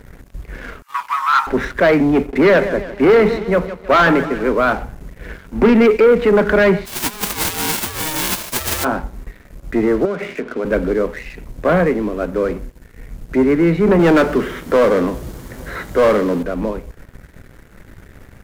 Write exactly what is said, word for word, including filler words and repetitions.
Но была, пускай не пета, песня в памяти жива. Были эти на край а, перевозчик, водогребщик, парень молодой, перевези меня на ту сторону, сторону домой.